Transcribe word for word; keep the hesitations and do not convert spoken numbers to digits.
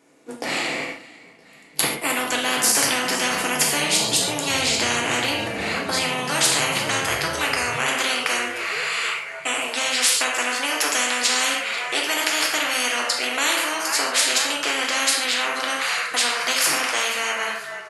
En op de laatste grote dag van het feest stond Jezus daar en riep: als iemand dorst heeft, laat hij tot mij komen en drinken. En Jezus sprak dan opnieuw tot hen en zei: ik ben het licht der wereld. Wie mij volgt, zal beslist niet in de duisternis wandelen, maar zal het licht van het leven hebben.